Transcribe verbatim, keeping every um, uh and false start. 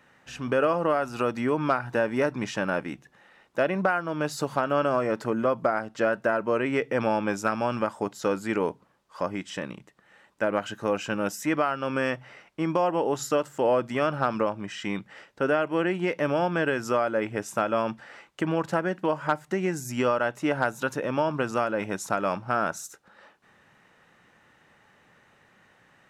به راه رو از رادیو مهدویت میشنوید. در این برنامه سخنان آیت الله بهجت درباره امام زمان و خودسازی رو خواهید شنید. در بخش کارشناسی برنامه این بار با استاد فؤادیان همراه میشیم تا درباره امام رضا علیه السلام که مرتبط با هفته زیارتی حضرت امام رضا علیه السلام هست